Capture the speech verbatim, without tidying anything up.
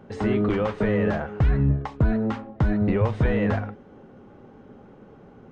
siku yofera yofera